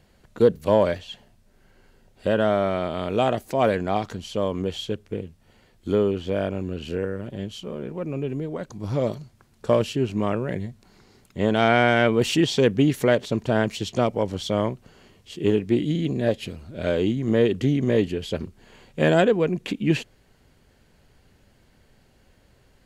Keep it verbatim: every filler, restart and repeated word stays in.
Good voice. Had a, a lot of following in Arkansas, Mississippi, Louisiana, Missouri, and so it wasn't no need of me working for her because she was my Rennie. And I, when she said B flat, sometimes she'd stop off a song. She, it'd be E natural, uh, E ma D major or something. And I wasn't used